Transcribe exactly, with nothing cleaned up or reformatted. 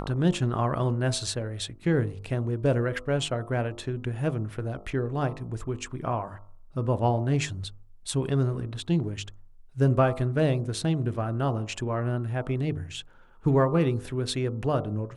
To mention our own necessary security, can we better express our gratitude to heaven for that pure light with which we are, above all nations, so eminently distinguished, than by conveying the same divine knowledge to our unhappy neighbors, who are wading through a sea of blood in order